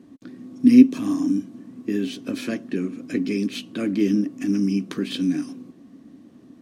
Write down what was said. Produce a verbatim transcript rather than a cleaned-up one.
Napalm is effective against dug-in enemy personnel.